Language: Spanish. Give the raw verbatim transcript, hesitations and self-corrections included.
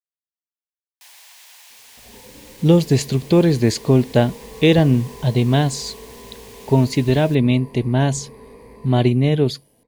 Los destructores de escolta eran, además, considerablemente más marineros